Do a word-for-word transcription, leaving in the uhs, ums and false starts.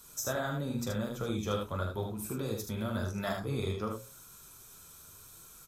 بستر امن اینترنت را ایجاد کند با حصول اطمینان از نحوه اجرا